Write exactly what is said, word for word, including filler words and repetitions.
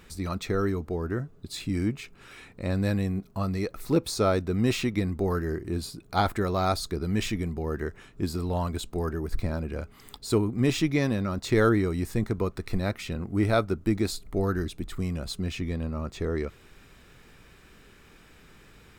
the Ontario border. It's huge. And then in on the flip side, the Michigan border is, after Alaska, the Michigan border is the longest border with Canada. So Michigan and Ontario, you think about the connection, we have the biggest borders between us, Michigan and Ontario.